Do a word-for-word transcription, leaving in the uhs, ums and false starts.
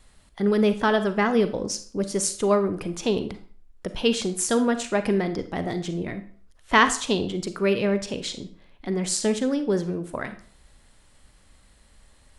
And when they thought of the valuables which this storeroom contained, the patience so much recommended by the engineer, fast changed into great irritation, and there certainly was room for it.